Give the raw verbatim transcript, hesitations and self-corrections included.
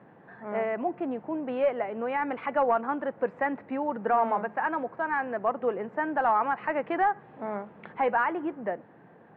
آه ممكن يكون بيقلق انه يعمل حاجه مية بالمية بيور دراما. مم. بس انا مقتنعه ان برضو الانسان ده لو عمل حاجه كده هيبقى عالي جدا.